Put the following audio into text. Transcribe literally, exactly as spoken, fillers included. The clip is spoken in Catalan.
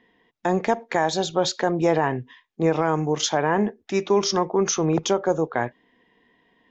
En cap cas es bescanviaran ni reemborsaran títols no consumits o caducats.